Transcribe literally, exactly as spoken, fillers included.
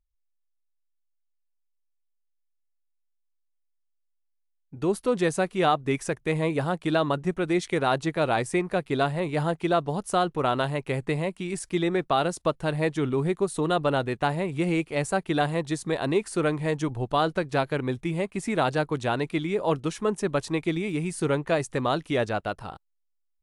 दोस्तों, जैसा कि आप देख सकते हैं, यहाँ किला मध्य प्रदेश के राज्य का रायसेन का किला है। यहाँ किला बहुत साल पुराना है। कहते हैं कि इस किले में पारस पत्थर है जो लोहे को सोना बना देता है। यह एक ऐसा किला है जिसमें अनेक सुरंग हैं जो भोपाल तक जाकर मिलती हैं। किसी राजा को जाने के लिए और दुश्मन से बचने के लिए यही सुरंग का इस्तेमाल किया जाता था।